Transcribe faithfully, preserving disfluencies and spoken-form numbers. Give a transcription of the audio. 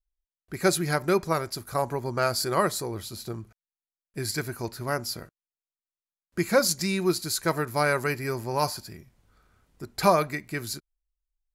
Because we have no planets of comparable mass in our solar system, it is difficult to answer. Because D was discovered via radial velocity, the tug it gives